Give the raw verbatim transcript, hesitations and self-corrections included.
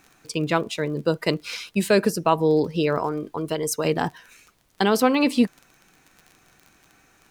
juncture in the book, and you focus above all here on on Venezuela. And I was wondering if you